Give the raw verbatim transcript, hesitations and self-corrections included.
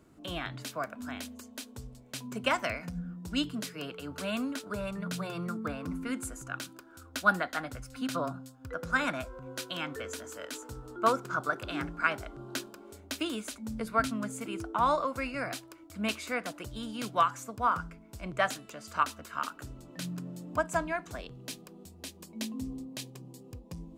and for the planet. Together, we can create a win-win-win-win food system, one that benefits people, the planet, and businesses, both public and private. Feast is working with cities all over Europe to make sure that the E U walks the walk and doesn't just talk the talk. What's on your plate?